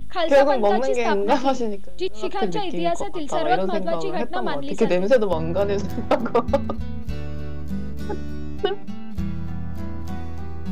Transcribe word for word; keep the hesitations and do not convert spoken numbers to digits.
결국 먹는 게 응답하시니까 शिखांच्या इतिहासातील सर्वात महत्त्वाची घटना मानली जाते. 냄새도 망간에서 나고